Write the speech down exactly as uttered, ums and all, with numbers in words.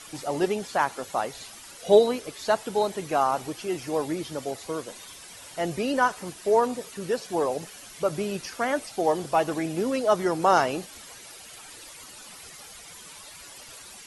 is a living sacrifice, holy, acceptable unto God, which is your reasonable service. And be not conformed to this world, but be transformed by the renewing of your mind,